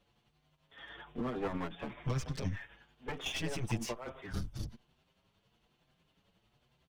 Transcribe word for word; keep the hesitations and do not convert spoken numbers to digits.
Bună ziua, Marcel. Vă ascultăm. Deci, ce simțiți?